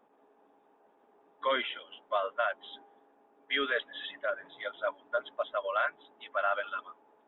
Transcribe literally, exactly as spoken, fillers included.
Coixos, baldats, viudes necessitades i els abundants passavolants hi paraven la mà.